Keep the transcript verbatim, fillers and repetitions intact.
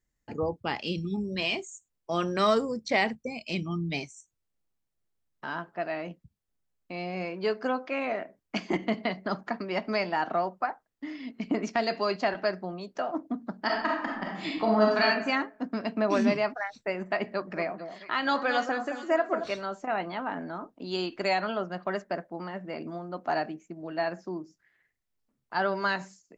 ropa en un mes o no ducharte en un mes? Ah, caray. Eh, yo creo que no cambiarme la ropa. Ya le puedo echar perfumito. Como en Francia, me volvería francesa, yo creo. Ah, no, pero los franceses era porque no se bañaban, ¿no? Y crearon los mejores perfumes del mundo para disimular sus aromas